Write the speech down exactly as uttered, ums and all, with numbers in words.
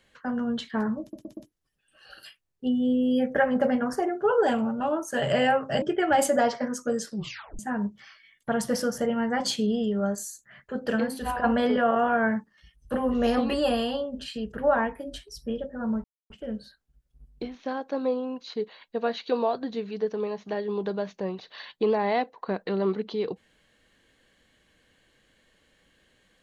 ficar no de carro. E pra mim também não seria um problema. Nossa, é, é que ter mais cidade que essas coisas funcionam, sabe? Para as pessoas serem mais ativas, para o trânsito ficar Exato. melhor, para o meio Sim, ambiente, para o ar que a gente respira, pelo amor de Deus. exatamente. Eu acho que o modo de vida também na cidade muda bastante. E na época, eu lembro que o